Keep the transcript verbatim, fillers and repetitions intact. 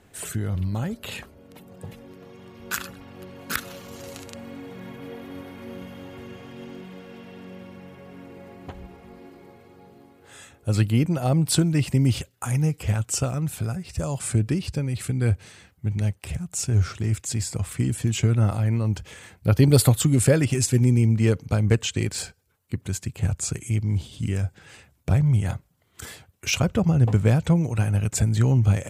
für Mike. Also jeden Abend zünde ich nämlich eine Kerze an, vielleicht ja auch für dich, denn ich finde, mit einer Kerze schläft sich's doch viel, viel schöner ein. Und nachdem das doch zu gefährlich ist, wenn die neben dir beim Bett steht, gibt es die Kerze eben hier bei mir. Schreib doch mal eine Bewertung oder eine Rezension bei